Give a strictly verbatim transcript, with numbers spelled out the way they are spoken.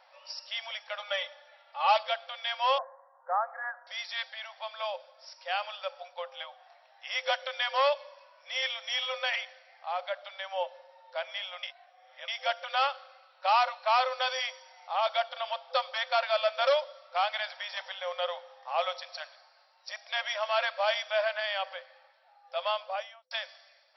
స్కీములు ఇక్కడ ఉన్నాయి. ఆ గట్టునేమో కాంగ్రెస్ బీజేపీ రూపంలో స్కాములు తప్ప ఇంకోట్లేవు. ఈ గట్టునేమో నీళ్లు నీళ్లున్నాయి, ఆ గట్టునేమో కన్నీళ్లు. ఈ గట్టున కారు కారున్నది, ఆ గట్టున మొత్తం బేకారుగాళ్ళందరూ కాంగ్రెస్ బీजेपी ఉన్నారు. ఆలోచించండి. जितने भी हमारे भाई बहन हैं यहाँ पे, तमाम भाइयों से